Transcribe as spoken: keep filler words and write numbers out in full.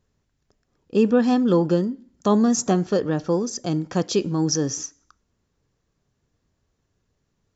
Abraham Logan, Thomas Stamford Raffles and Catchick Moses